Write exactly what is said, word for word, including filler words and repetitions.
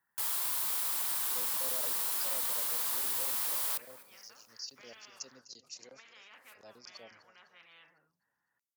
Perezida Raila agaragaza ibibazo abarokotse Jenoside bafite n'ibyiciro babarizwamo.